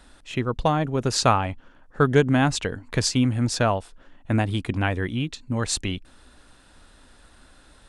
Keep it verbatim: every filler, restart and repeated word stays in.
She replied with a sigh, her good master, Cassim himself, and that he could neither eat nor speak.